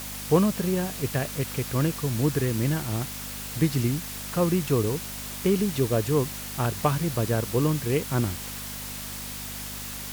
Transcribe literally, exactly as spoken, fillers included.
ᱯᱚᱱᱚᱛ ᱨᱮᱭᱟᱜ ᱮᱴᱟᱜ ᱮᱴᱠᱮᱴᱚᱬᱮ ᱠᱚ ᱢᱩᱫᱽᱨᱮ ᱢᱮᱱᱟᱜᱼᱟ ᱵᱤᱡᱽᱞᱤ, ᱠᱟᱹᱣᱰᱤ ᱡᱳᱲᱳ, ᱴᱮᱞᱤᱼᱡᱳᱜᱟᱡᱳᱜᱽ ᱟᱨ ᱵᱟᱦᱨᱮ ᱵᱟᱡᱟᱨ ᱵᱚᱞᱚᱱ ᱨᱮ ᱟᱱᱟᱴ ᱾